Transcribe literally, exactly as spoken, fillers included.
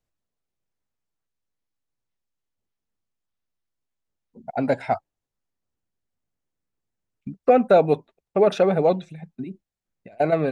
عندك حق. بس انت بتعتبر شبهي برضه في الحته دي. يعني انا من